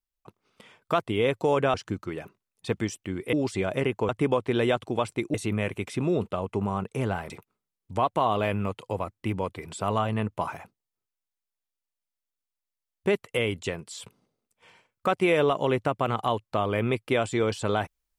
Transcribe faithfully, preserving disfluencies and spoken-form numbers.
Katie koodauskykyjä. Se pystyy uusia erikoisia Tibotille jatkuvasti esimerkiksi muuntautumaan eläimiin. Vapaalennot ovat Tibotin salainen pahe. Pet Agents. Katiella oli tapana auttaa lemmikkiasioissa lähi-